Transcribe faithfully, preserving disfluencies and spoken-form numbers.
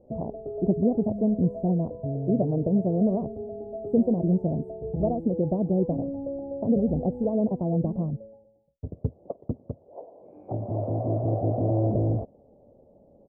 Uh, because real protection means showing up, even when things are in the rough. Cincinnati Insurance. Let us make your bad day better. Find an agent at cinfin dot com.